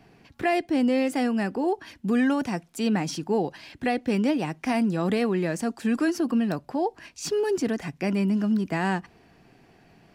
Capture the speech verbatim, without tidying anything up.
프라이팬을 사용하고 물로 닦지 마시고 프라이팬을 약한 열에 올려서 굵은 소금을 넣고 신문지로 닦아내는 겁니다.